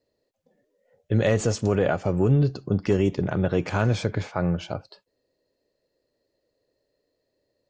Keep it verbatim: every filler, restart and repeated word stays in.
Im Elsass wurde er verwundet und geriet in amerikanische Gefangenschaft.